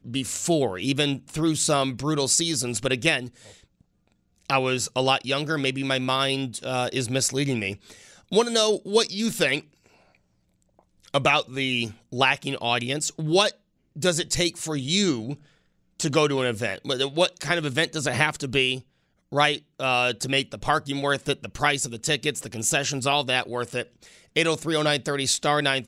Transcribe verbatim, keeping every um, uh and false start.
before, even through some brutal seasons. But again, I was a lot younger. Maybe my mind uh, is misleading me. Want to know what you think about the lacking audience. What does it take for you to go to an event? What kind of event does it have to be, right, uh, to make the parking worth it, the price of the tickets, the concessions, all that worth it? eight oh three oh nine thirty, star nine